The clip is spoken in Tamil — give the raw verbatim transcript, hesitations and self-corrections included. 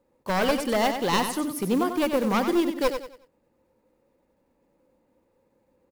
காலேஜ்ல கிளாஸ் ரூம் சினிமா தியேட்டர் மாதிரி இருக்கு.